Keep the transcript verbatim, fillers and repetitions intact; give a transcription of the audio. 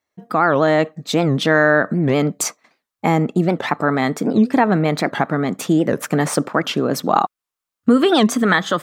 garlic, ginger, mint, and even peppermint. And you could have a mint or peppermint tea that's going to support you as well. Moving into the menstrual